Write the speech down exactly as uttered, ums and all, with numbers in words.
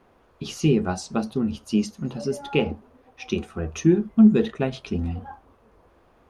Ich sehe was, was du nicht siehst, und das ist gelb, steht vor der Tür und wird gleich klingeln.